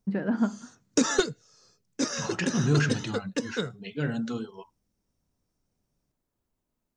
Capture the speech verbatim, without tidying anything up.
觉得哦，这个没有什么丢人的，就是每个人都有